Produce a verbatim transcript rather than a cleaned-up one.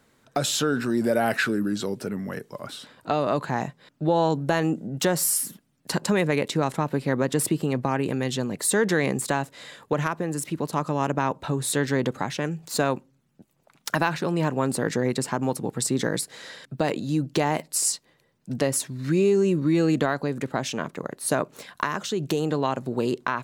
a surgery that actually resulted in weight loss. Oh, okay. Well, then just t- tell me if I get too off topic here, but just speaking of body image and like surgery and stuff, what happens is people talk a lot about post-surgery depression. So I've actually only had one surgery, just had multiple procedures, but you get this really, really dark wave of depression afterwards. So I actually gained a lot of weight after